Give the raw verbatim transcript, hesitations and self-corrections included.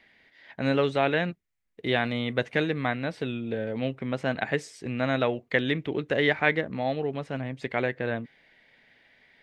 انا لو زعلان يعني بتكلم مع الناس اللي ممكن مثلا احس ان انا لو اتكلمت وقلت اي حاجه ما عمره مثلا هيمسك عليا كلام.